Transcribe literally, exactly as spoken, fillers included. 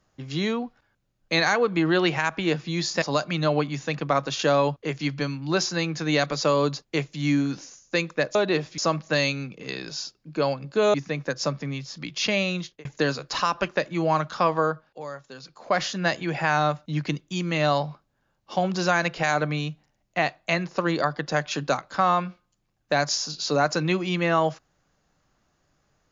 If you, and I would be really happy if you sent to let me know what you think about the show. If you've been listening to the episodes, if you think that's good, if something is going good, you think that something needs to be changed, if there's a topic that you want to cover, or if there's a question that you have, you can email Home Design Academy at n three architecture dot com. That's so that's a new email.